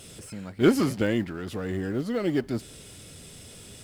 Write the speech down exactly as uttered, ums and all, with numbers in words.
Like this is dangerous right here. This is gonna get this.